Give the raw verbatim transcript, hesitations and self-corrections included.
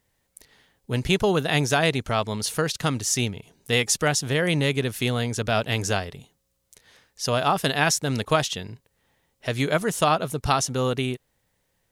When people with anxiety problems first come to see me, they express very negative feelings about anxiety. So I often ask them the question, have you ever thought of the possibility